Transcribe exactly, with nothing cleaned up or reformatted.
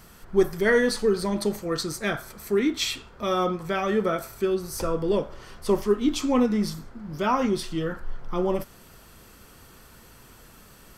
with various horizontal forces F. For each um, value of F, fills the cell below. So for each one of these values here, I want to